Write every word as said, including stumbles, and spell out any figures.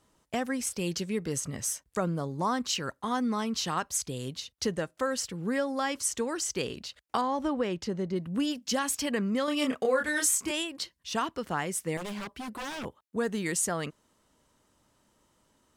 Every stage of your business, from the launch your online shop stage to the first real-life store stage, all the way to the did we just hit a million orders stage, Shopify's there to help you grow. Whether you're selling